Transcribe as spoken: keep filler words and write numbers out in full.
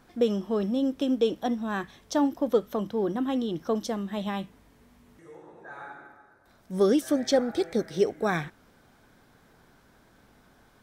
Bình Hồi Ninh Kim Định Ân Hòa trong khu vực phòng thủ năm hai nghìn không trăm hai mươi hai. Với phương châm thiết thực hiệu quả,